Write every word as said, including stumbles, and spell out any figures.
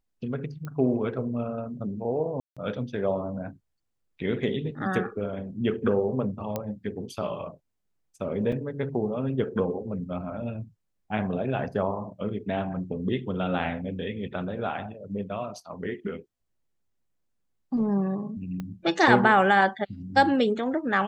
Nhưng mấy cái khu ở trong uh, thành phố ở trong Sài Gòn này nè, kiểu khỉ nó chỉ chụp À, uh, giật đồ của mình thôi thì cũng sợ, sợ đến mấy cái khu đó nó giật đồ của mình và hả, ai mà lấy lại cho. Ở Việt Nam mình còn biết mình là làng nên để người ta lấy lại, chứ ở bên đó là sao biết được. ừ. Ừ. Với cả Thôi. bảo là thấy Ừ. câm mình trong lúc nóng